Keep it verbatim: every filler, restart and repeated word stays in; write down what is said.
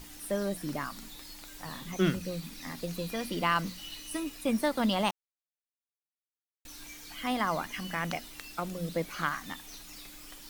เซอร์สีดำอ่าถ้าที่ดูอ่าเป็นเซ็นเซอร์สีดำซึ่งเซ็นเซอร์ตัวนี้แหละให้เราอะทำการแบบเอามือไปผ่านอะ